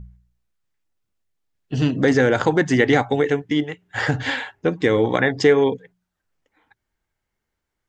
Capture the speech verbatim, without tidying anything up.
Bây giờ là không biết gì là đi học công nghệ thông tin ấy. Giống kiểu bọn em trêu